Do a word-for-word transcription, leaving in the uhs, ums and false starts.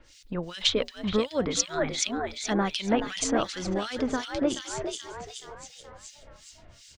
Your worship, broad is mine, and I can make myself as wide as I please.